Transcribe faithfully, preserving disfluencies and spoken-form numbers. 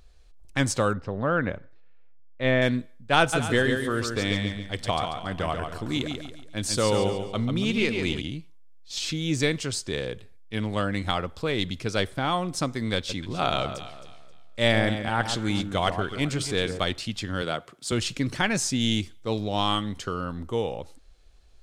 and started to learn it. And that's, that's the very, very first thing, thing I taught, I taught my daughter, daughter Kalia. And, and so, so immediately, she's interested in learning how to play because I found something that she loved and, and actually got her interested by teaching her that. So she can kind of see the long-term goal.